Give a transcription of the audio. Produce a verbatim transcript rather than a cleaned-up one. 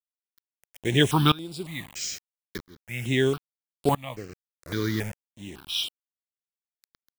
Been here for millions of years. It will be here for another million years.